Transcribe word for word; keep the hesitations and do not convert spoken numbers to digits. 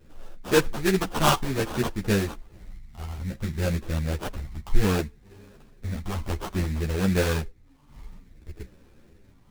Just a little bit choppy, that's just because uh, I'm not going to do anything else to record. I'm not going to get a window.